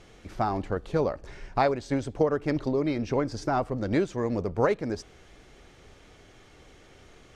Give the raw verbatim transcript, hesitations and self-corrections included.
found her killer. Eyewitness News reporter Kim Kalunian joins us now from the newsroom with a break in this.